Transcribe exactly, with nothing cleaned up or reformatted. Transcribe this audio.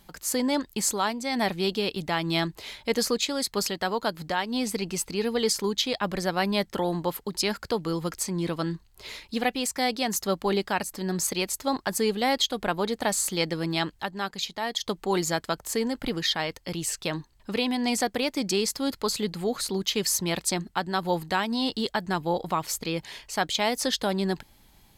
вакцины Исландия, Норвегия и Дания. Это случилось после того, как в Дании зарегистрировали случаи образования тромбов у тех, кто был вакцинирован. Европейское агентство по лекарственным средствам заявляет, что проводит расследование, однако считает, что польза от вакцины превышает риски. Временные запреты действуют после двух случаев смерти – одного в Дании и одного в Австрии. Сообщается, что они напоминают